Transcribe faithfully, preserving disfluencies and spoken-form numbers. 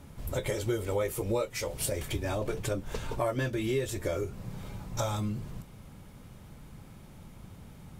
Okay, it's moving away from workshop safety now, but um, I remember years ago, um,